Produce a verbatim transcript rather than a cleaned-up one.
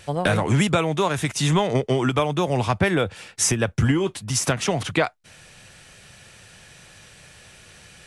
d'or, Alors, oui. huit ballons d'or, effectivement. On, on, le ballon d'or, on le rappelle, c'est la plus haute distinction, en tout cas